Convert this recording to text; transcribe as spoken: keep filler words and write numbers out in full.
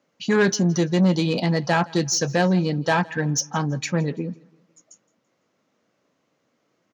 Puritan divinity and adopted Sabellian doctrines on the Trinity.